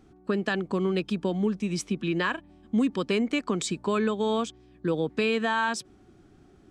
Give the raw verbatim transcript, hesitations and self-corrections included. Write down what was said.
Cuentan con un equipo multidisciplinar muy potente, con psicólogos, logopedas,